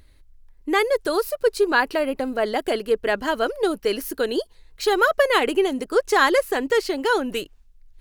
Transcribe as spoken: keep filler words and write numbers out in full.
నన్ను తోసిపుచ్చి మాట్లాడటం వల్ల కలిగే ప్రభావం నువ్వు తెలుసుకొని, క్షమాపణ అడిగినందుకు చాలా సంతోషంగా ఉంది.